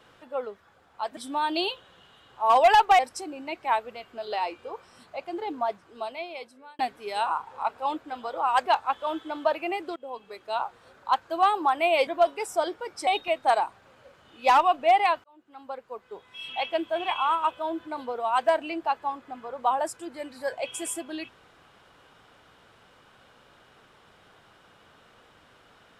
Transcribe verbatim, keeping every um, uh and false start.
ಯಜಮಾನಿ ಅವಳ ಚರ್ಚೆ ನಿನ್ನೆ ಕ್ಯಾಬಿನೆಟ್ನಲ್ಲೇ ಆಯಿತು. ಯಾಕಂದರೆ ಮಜ್ ಮನೆ ಯಜಮಾನತಿಯ ಅಕೌಂಟ್ ನಂಬರು ಆಗ ಅಕೌಂಟ್ ನಂಬರ್ಗೆ ದುಡ್ಡು ಹೋಗಬೇಕಾ ಅಥವಾ ಮನೆ ಇದ್ರ ಬಗ್ಗೆ ಸ್ವಲ್ಪ ಚೇಕೆ ಥರ ಯಾವ ಬೇರೆ ಅಕೌಂಟ್ ನಂಬರ್ ಕೊಟ್ಟು, ಯಾಕಂತಂದರೆ ಆ account number Aadhaar link account number ಬಹಳಷ್ಟು ಜನರ ಎಕ್ಸೆಸಿಬಿಲಿಟಿ